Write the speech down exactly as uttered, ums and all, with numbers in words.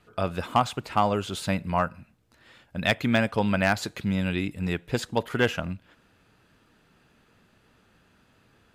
of the Hospitallers of Saint Martin, an ecumenical monastic community in the Episcopal tradition